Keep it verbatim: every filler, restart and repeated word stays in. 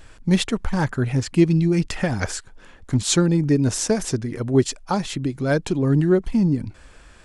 Mister Packard has given you a task concerning the necessity of which I should be glad to learn your opinion.